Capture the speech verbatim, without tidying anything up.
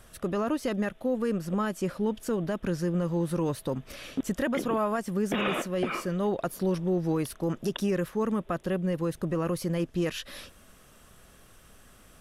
У Беларусі абмяркоўваем з маці хлопцаў да прызыўнага ўзросту. Ці трэба спрабаваць вызваліць сваіх сыноў ад службы ў войску? Якія рэформы патрэбныя войску Беларусі найперш?